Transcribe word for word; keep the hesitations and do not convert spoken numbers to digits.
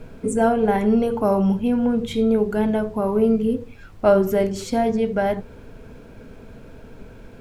Zao la nne kwa umuhimu nchini Uganda kwa wingi wa uzalishaji baada